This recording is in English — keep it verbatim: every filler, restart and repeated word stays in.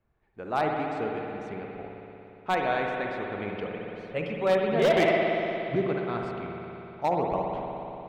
The Live Gig Circuit in Singapore. Hi guys, thanks for coming and joining us. Thank you for having us. Yeah. We're going to ask you all about